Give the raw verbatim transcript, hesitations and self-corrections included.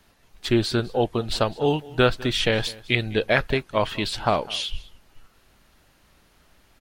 Jason opens some old dusty chests in the attic of his house.